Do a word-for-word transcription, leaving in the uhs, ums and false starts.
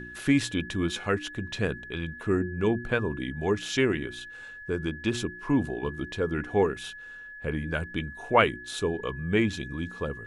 feasted to his heart's content and incurred no penalty more serious than the disapproval of the tethered horse, had he not been quite so amazingly clever.